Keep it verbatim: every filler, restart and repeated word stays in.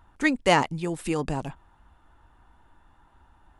Drink that and you'll feel better.